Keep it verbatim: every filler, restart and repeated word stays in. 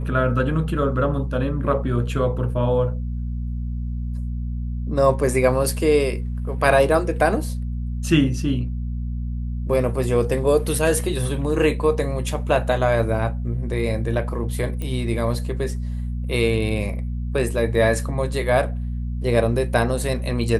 que la verdad yo no quiero volver a montar en Rápido Ochoa, por favor. No, pues digamos que para ir a donde Thanos, Sí, sí. bueno, pues yo tengo, tú sabes que yo soy muy rico, tengo mucha plata, la verdad, de, de la corrupción y digamos que pues, eh, pues la idea es como llegar, llegar a donde Thanos en, en mi jet